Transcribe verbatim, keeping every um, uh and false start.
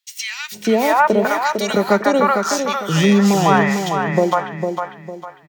Те авторы, про которых занимаем.